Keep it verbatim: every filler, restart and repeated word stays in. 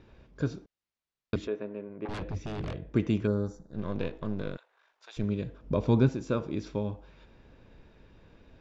Because pictures and then they like to see like pretty girls and all that on the social media. But for girls itself is for